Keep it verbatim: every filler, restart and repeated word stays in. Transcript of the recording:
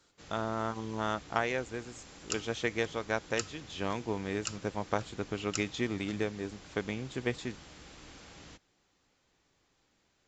Ah, aí às vezes eu já cheguei a jogar até de jungle mesmo. Teve uma partida que eu joguei de Lilia mesmo, que foi bem divertido.